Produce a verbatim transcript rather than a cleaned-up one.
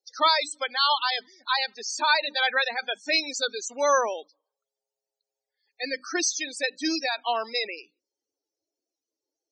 Christ, but now I have, I have decided that I'd rather have the things of this world. And the Christians that do that are many.